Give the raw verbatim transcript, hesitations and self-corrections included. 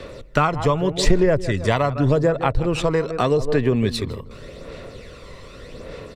তার যমজ ছেলে আছে যারা দু হাজার আঠারো সালের আগস্টে জন্মেছিল।